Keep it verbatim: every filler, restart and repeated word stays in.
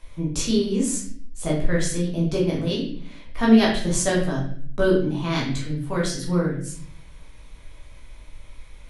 "Tease," said Percy indignantly, coming up to the sofa, boat in hand, to enforce his words.